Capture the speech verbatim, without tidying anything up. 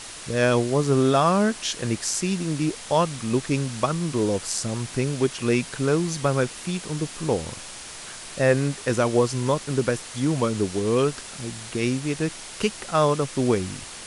There was a large and exceedingly odd-looking bundle of something which lay close by my feet on the floor, and as I was not in the best humor in the world, I gave it a kick out of the way.